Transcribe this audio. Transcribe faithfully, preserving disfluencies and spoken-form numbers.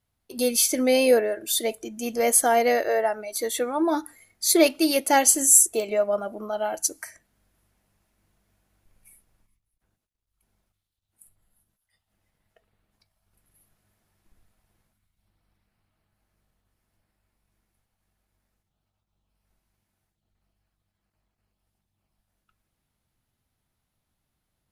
geliştirmeye yoruyorum. Sürekli dil vesaire öğrenmeye çalışıyorum ama sürekli yetersiz geliyor bana bunlar artık.